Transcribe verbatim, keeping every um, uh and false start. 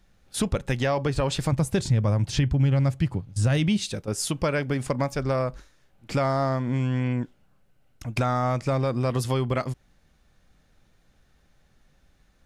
Super, T G A obejrzało się fantastycznie, chyba tam trzy i pół miliona w piku. Zajebiście, to jest super jakby informacja dla dla mm, dla, dla, dla, dla rozwoju bra